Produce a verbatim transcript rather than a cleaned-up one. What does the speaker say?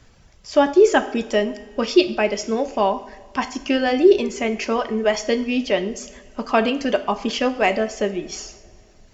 Swathis of Britain were hit by the snowfall, particularly in central and western regions, according to the official weather service.